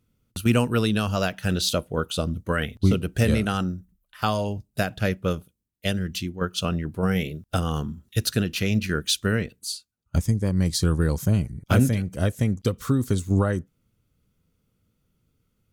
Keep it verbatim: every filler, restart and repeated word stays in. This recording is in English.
We don't really know how that kind of stuff works on the brain. We, so depending yeah. on how that type of energy works on your brain, um, it's going to change your experience. I think that makes it a real thing. I I'm, think I think the proof is right